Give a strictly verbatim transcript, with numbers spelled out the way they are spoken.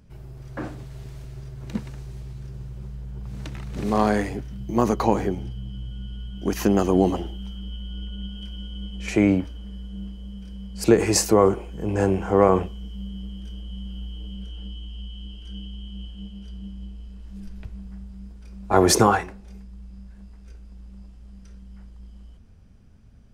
My mother caught him with another woman. She slit his throat and then her own. I was nine.